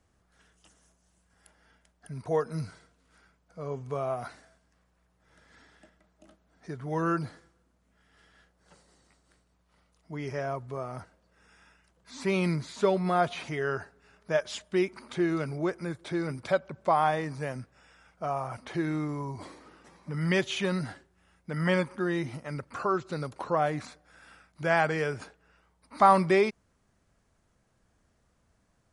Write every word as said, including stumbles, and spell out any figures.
important of uh, His Word. We have uh, seen so much here that speak to and witness to and testifies and uh, to the mission, the ministry, and the person of Christ that is foundation.